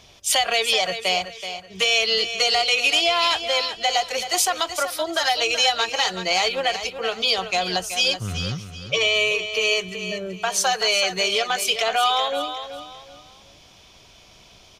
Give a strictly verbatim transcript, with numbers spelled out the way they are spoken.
se revierte del, de la alegría, del, de la tristeza más profunda a la alegría más grande. Hay un artículo mío que habla así, uh-huh. eh, que pasa de, de Yom HaZikaron